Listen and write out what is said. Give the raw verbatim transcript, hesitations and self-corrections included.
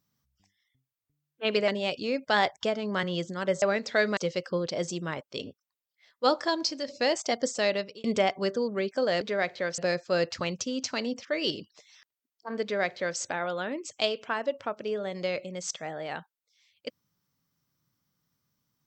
Maybe they only at you, but getting money is not as, it won't throw much difficult as you might think. Welcome to the first episode of In Debt with Ulrika Loeb, Director of SPAR for twenty twenty-three. I'm the Director of Sparrow Loans, a private property lender in Australia.